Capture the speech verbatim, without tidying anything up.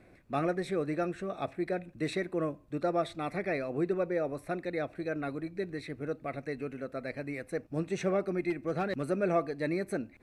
বাংলাদেশে অধিকাংশ আফ্রিকার দেশের কোনো দূতাবাস না থাকায় অবৈধভাবে অবস্থানকারী আফ্রিকার নাগরিকদের দেশে ফেরত পাঠাতে জটিলতা দেখা দিয়েছে। মন্ত্রিসভা কমিটির প্রধান মোজাম্মেল হক জানিয়েছেন,